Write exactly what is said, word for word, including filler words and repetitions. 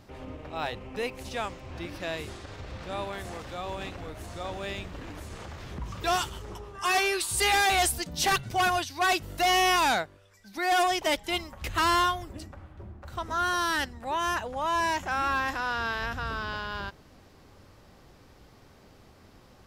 Alright, big jump, D K. Going, we're going, we're going. No! Are you serious? The checkpoint was right there! Really? That didn't count? Come on! What? What?